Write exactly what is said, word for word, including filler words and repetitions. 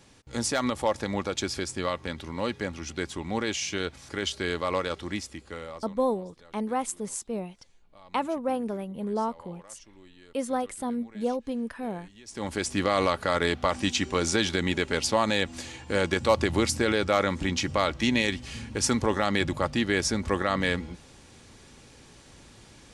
Înseamnă foarte mult acest festival pentru noi, pentru județul Mureș, crește valoarea turistică. A bold and restless spirit, ever wrangling in law courts, is like some yelping cur. Este un festival la care participă zeci de mii de persoane de toate vârstele, dar în principal tineri. Sunt programe educative, sunt programe